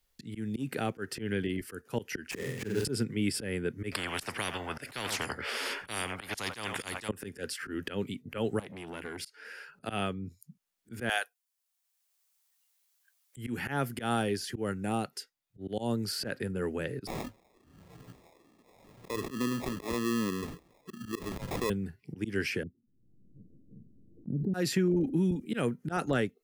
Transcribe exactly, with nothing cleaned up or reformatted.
unique opportunity for culture change. And this isn't me saying that Mickey was the problem with the culture, um, because I don't, I don't think that's true. Don't don't write me letters. Um, that you have guys who are not long set in their ways. In leadership, guys who who you know, not like